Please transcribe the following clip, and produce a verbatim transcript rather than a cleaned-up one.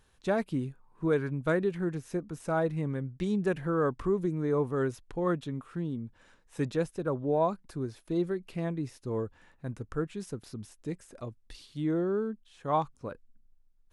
Jackie, who had invited her to sit beside him and beamed at her approvingly over his porridge and cream, suggested a walk to his favorite candy store and the purchase of some sticks of pure chocolate.